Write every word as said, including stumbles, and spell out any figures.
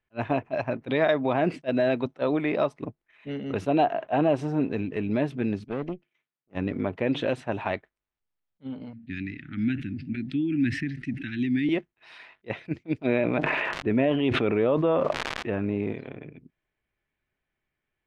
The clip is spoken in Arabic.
هاترعب وهانسى أنا أنا كنت هاقول إيه أصلًا. إمم، إمم. بس أنا أنا أساسًا ال الMath بالنسبة لي يعني ما كانش أسهل حاجة. إمم، إمم. يعني عامةً بطول مسيرتي التعليمية يعني ما ما دماغي في الرياضة يعني